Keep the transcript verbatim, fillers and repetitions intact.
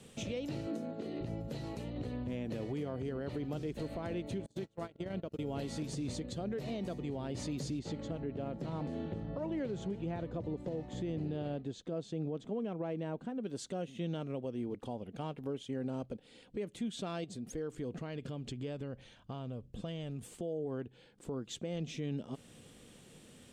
Jamie. And uh, we are here every Monday through Friday, two to six, right here on W I C C six hundred and W I C C six hundred dot com. Earlier this week, you had a couple of folks in uh, discussing what's going on right now, kind of a discussion. I don't know whether you would call it a controversy or not, but we have two sides in Fairfield trying to come together on a plan forward for expansion of